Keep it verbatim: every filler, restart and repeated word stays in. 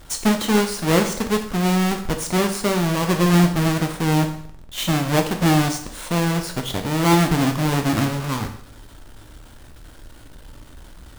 Speeches wasted with grief, but still so lovable and beautiful, she recognized the force which had long been engraved in her heart.